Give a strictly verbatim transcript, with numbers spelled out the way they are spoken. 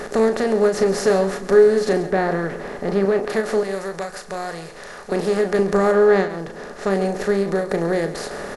Thornton was himself bruised and battered, and he went carefully over Buck's body when he had been brought around, finding three broken ribs.